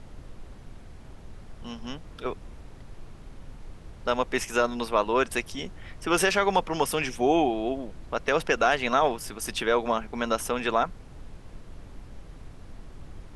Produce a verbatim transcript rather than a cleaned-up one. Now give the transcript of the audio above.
Uhum. Eu dar uma pesquisada nos valores aqui. Se você achar alguma promoção de voo ou até hospedagem lá, ou se você tiver alguma recomendação de lá,